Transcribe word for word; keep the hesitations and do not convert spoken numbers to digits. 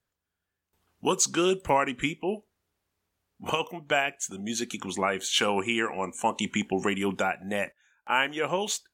What's good, party people? Welcome back to the Music Equals Life show here on funky people radio dot net. I'm your host,